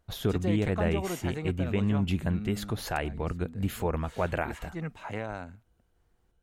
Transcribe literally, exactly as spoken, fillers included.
assorbire da essi e divenne un gigantesco cyborg di forma quadrata.